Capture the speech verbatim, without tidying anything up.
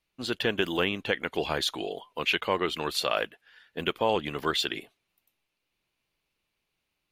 attended Lane Technical High School on Chicago's North Side and DePaul University.